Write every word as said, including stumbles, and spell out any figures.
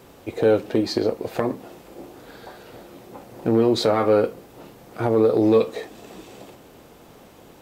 your curved pieces up the front, and we'll also have a have a little look